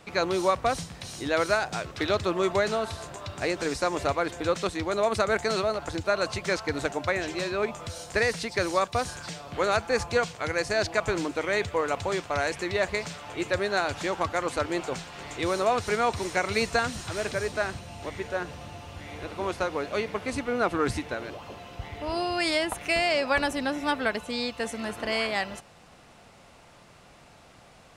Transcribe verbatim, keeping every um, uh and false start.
Muy guapas y la verdad, pilotos muy buenos. Ahí entrevistamos a varios pilotos y bueno, vamos a ver qué nos van a presentar las chicas que nos acompañan el día de hoy. Tres chicas guapas. Bueno, antes quiero agradecer a Escape en Monterrey por el apoyo para este viaje y también al señor Juan Carlos Sarmiento. Y bueno, vamos primero con Carlita. A ver, Carlita, guapita, ¿cómo estás, güey? Oye, ¿por qué siempre una florecita? A ver. Uy, es que, bueno, si no es una florecita, es una estrella, no sé.